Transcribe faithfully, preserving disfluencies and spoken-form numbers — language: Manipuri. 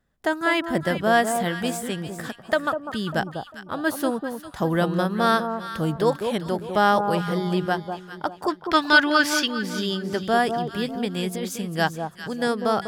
ꯇꯉꯥꯏꯐꯗꯕ ꯁꯔꯕꯤꯁꯁꯤꯡ ꯈꯛꯇꯃꯛ ꯄꯤꯕ ꯑꯃꯁꯨꯡ ꯊꯧꯔꯝ ꯑꯃ ꯊꯣꯏꯗꯣꯛ ꯍꯦꯟꯗꯣꯛꯄ ꯑꯣꯏꯍꯜꯂꯤꯕ ꯑꯀꯨꯞꯄ ꯃꯔꯣꯜꯁꯤꯡ ꯌꯦꯡꯗꯕ ꯏꯚꯦꯟꯠ ꯃꯦꯅꯦꯖꯔꯁꯤꯡꯒ ꯎꯅꯕ